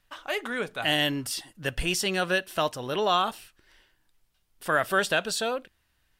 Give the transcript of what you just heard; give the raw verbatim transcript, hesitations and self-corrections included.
I agree with that. And the pacing of it felt a little off for a first episode.